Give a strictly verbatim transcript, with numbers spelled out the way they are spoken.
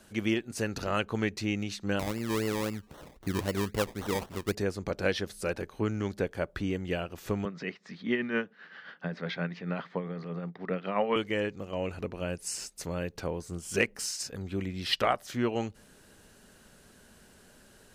gewählten Zentralkomitee nicht mehr angehören. Jule hatte den Posten des Sekretärs und Parteichefs seit der Gründung der K P im Jahre fünfundsechzig inne. Als wahrscheinlicher Nachfolger soll sein Bruder Raul gelten. Raul hatte bereits zweitausendsechs im Juli die Staatsführung